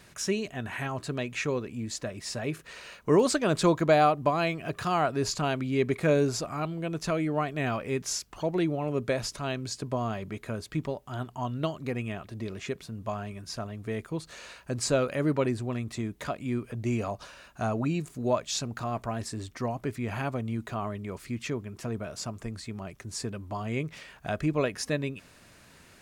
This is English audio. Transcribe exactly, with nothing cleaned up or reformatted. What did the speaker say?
and how to make sure that you stay safe. We're also going to talk about buying a car at this time of year, because I'm going to tell you right now, it's probably one of the best times to buy, because people are not getting out to dealerships and buying and selling vehicles, and so everybody's willing to cut you a deal. Uh, we've watched some car prices drop. If you have a new car in your future, we're going to tell you about some things you might consider buying. Uh, people are extending